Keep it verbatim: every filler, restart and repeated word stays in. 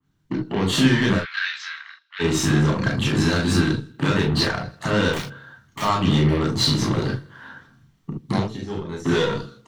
我去越南类似这种感觉，是它就是比较廉价，它的芭比也没有冷气什么的。然后其实我那次的